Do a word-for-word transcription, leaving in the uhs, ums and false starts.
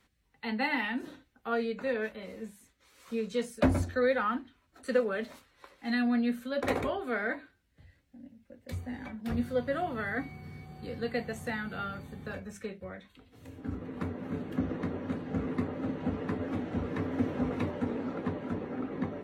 And then all you do is you just screw it on to the wood. And then when you flip it over, let me put this down. When you flip it over, you look at the sound of the, the skateboard.